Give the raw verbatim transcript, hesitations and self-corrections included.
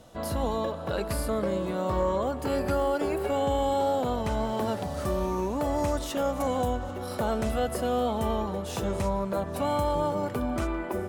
تو اکسان یادگاری بار کوچه و خلوت عاشقانه پار